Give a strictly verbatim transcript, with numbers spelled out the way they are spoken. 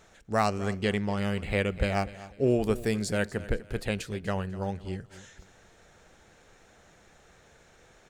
rather than get in my own head about all the things that are potentially going wrong here.